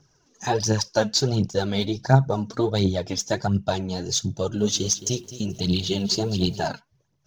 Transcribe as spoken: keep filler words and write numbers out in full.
Els Estats Units d'Amèrica van proveir aquesta campanya de suport logístic i intel·ligència militar.